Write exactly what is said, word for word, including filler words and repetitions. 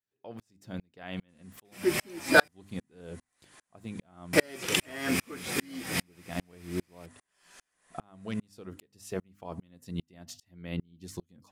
obviously turned the game and, and Fulham looking at the, I think um, and push the end of the game where he was like, um, when you sort of get to seventy-five minutes and you're down to ten men, you just look at the clock